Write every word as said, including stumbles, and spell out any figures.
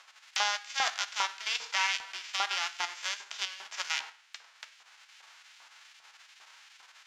The third accomplice died before the offences came to light.